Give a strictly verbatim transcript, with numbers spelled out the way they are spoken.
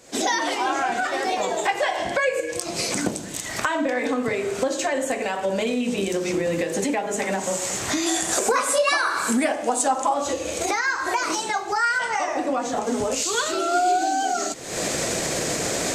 Excellent. Freeze. I'm very hungry. Let's try the second apple. Maybe it'll be really good. So take out the second apple. Wash it off. Yeah, wash it off. Polish it. No, not in the water. Oh, we can wash it off in the water.